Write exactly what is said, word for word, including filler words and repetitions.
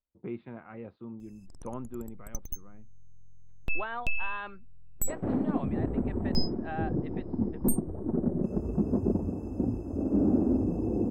patient, I assume you don't do any biopsy, right? Well, um, yes and no. I mean, I think if it's, uh, if it's, if